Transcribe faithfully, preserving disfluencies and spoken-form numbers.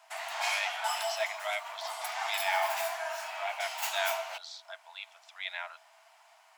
The second drive was a three and out. The drive after that was, I believe, a three and out.